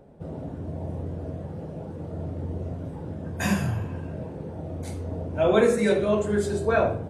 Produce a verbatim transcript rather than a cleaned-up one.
Now, what is the adulteress as well?